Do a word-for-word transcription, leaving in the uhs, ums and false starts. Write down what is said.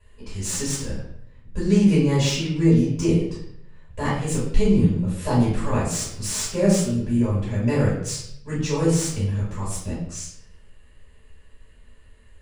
and his sister, believing as she really did that his opinion of Fanny Price was scarcely beyond her merits, rejoice in her prospects.